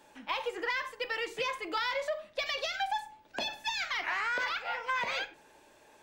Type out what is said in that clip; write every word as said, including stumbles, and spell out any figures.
Έχεις γράψει την περιουσία στην κόρη σου και με γέμισες με ψέματα!